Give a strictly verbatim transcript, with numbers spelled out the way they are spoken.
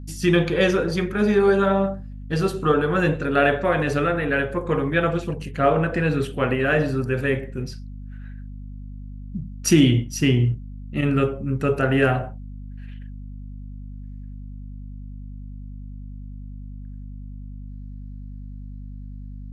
sino que eso, siempre ha sido esa, esos problemas entre la arepa venezolana y la arepa colombiana, pues porque cada una tiene sus cualidades y sus defectos. Sí, sí, en, lo, en totalidad.